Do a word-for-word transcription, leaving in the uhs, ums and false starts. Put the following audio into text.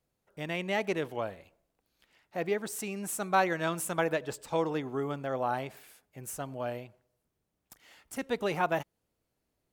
in a negative way. Have you ever seen somebody or known somebody that just totally ruined their life in some way? Typically how that